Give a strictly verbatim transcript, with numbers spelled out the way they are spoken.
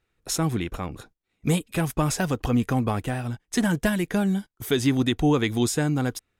sans vous les prendre. Mais quand vous pensez à votre premier compte bancaire, tu sais, dans le temps à l'école, là, vous faisiez vos dépôts avec vos scènes dans la petite...